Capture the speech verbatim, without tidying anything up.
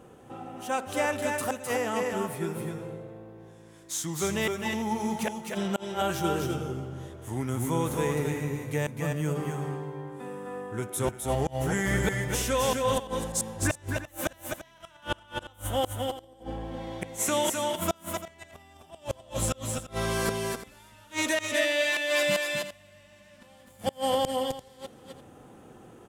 J'ai quelques traités un peu vieux. Souvenez-vous qu'à mon âge, vous ne vaudrez guère mieux. Le temps au plus belle chose, le front, son rose, l'idée,